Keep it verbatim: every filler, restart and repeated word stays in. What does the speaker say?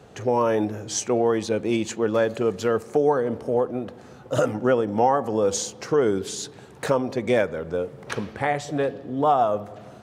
intertwined stories of each, we're led to observe four important, um, really marvelous truths come together. The compassionate love